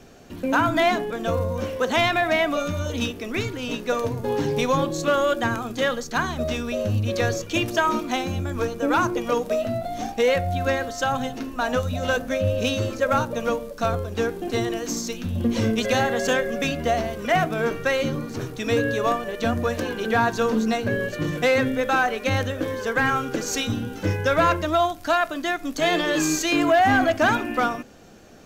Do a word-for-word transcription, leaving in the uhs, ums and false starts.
I'll never know. With hammer and wood he can really go. He won't slow down till it's time to eat. He just keeps on hammering with a rock and roll beat. If you ever saw him, I know you'll agree, he's a rock and roll carpenter from Tennessee. He's got a certain beat that never fails to make you want to jump when he drives those nails. Everybody gathers around to see the rock and roll carpenter from Tennessee. Well, they come from